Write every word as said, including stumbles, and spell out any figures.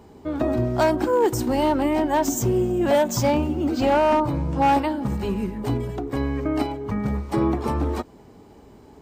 A good swim in the sea will change your point of view.